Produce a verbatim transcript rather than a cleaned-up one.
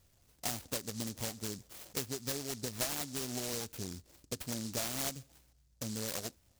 aspect of many cult groups is that they will divide your loyalty between God and their